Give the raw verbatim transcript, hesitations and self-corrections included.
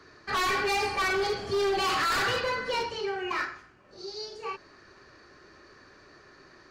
കമ്മിറ്റിയുടെ ആഭിമുഖ്യത്തിലുള്ള ഈ